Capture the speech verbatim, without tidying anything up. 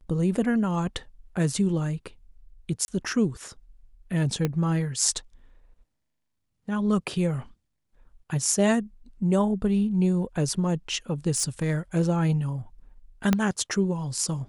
Believe it or not, as you like. It's the truth, answered Meyerst. Now look here. I said nobody knew as much of this affair as I know, and that's true also.